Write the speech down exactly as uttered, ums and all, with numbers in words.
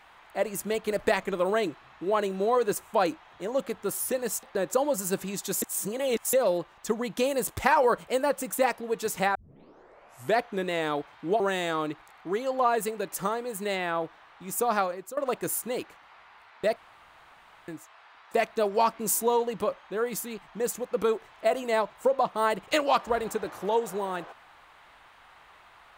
Eddie's making it back into the ring, wanting more of this fight. And look at the sinister, it's almost as if he's just standing still to regain his power, and that's exactly what just happened. Vecna now, walk around, realizing the time is now. You saw how it's sort of like a snake. Vec Vecna walking slowly, but there you see, missed with the boot. Eddie now from behind and walked right into the clothesline.